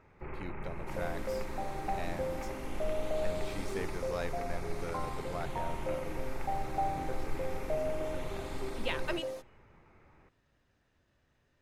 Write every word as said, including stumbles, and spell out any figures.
puked on the tracks, and and she saved his life, and then the, the blackout. Uh, yeah, I mean...